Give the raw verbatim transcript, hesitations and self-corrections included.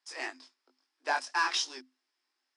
end. That's actually